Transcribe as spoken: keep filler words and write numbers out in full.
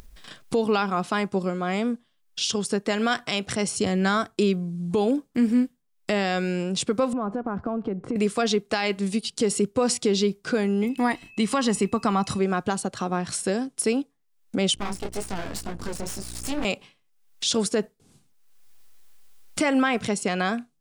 pour leur enfant et pour eux-mêmes. Je trouve ça tellement impressionnant et beau. Mm-hmm. Euh, je peux pas vous mentir, par contre, que tu sais, des fois, j'ai peut-être vu que c'est pas ce que j'ai connu. Ouais. Des fois, je sais pas comment trouver ma place à travers ça, tu sais. Mais je pense que c'est un, c'est un processus aussi. Mais je trouve ça tellement impressionnant